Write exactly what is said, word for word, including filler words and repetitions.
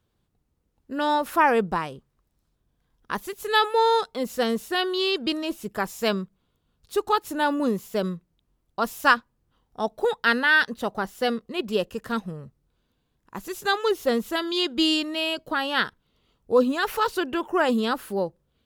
no farebae. Asetena mu nsɛnsɛm yi bi ne sikasɛm, tukɔtena mu nsɛm, ɔsa, ɔko anaa ntɔkwasɛm ne deɛ ɛkeka ho. Asetena mu nsɛnsɛm yi bi ne kwan a ohia fa so do kora ahiafoɔ,